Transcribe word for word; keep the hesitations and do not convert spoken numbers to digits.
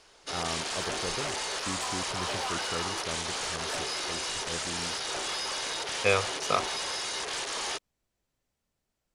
um, of October due to commission-free trading starting to become such every... Yeah, sucks.